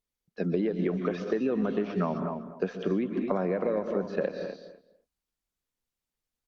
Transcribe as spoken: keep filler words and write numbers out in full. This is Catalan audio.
També hi havia un castell del mateix nom, destruït a la Guerra del Francès.